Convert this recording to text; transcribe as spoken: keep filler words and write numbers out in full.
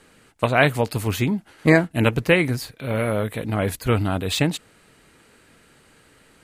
was eigenlijk wel te voorzien. Ja. En dat betekent, uh, kijk nou even terug naar de essentie.